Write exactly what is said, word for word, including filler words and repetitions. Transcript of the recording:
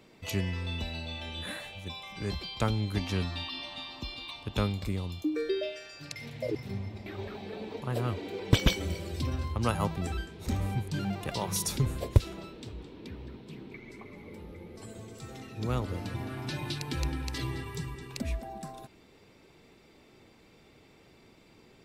Jin. The, the Dungeon. The Dungeon. I know. I'm not helping you. Get lost. Well then.